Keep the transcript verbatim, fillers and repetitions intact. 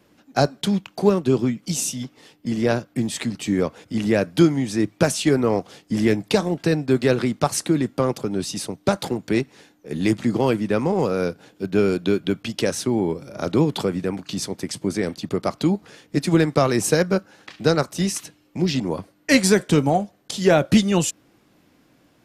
À tout coin de rue, ici, il y a une sculpture. Il y a deux musées passionnants. Il y a une quarantaine de galeries parce que les peintres ne s'y sont pas trompés. Les plus grands, évidemment, euh, de, de, de Picasso à d'autres, évidemment, qui sont exposés un petit peu partout. Et tu voulais me parler, Seb, d'un artiste mouginois. Exactement, qui a pignon sur